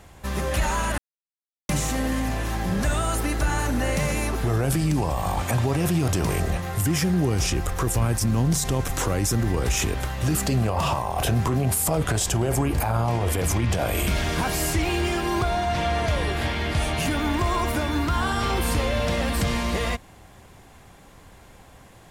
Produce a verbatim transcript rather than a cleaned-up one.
Wherever you are and whatever you're doing, Vision Worship provides non-stop praise and worship, lifting your heart and bringing focus to every hour of every day. I've seen you move, you move the mountains.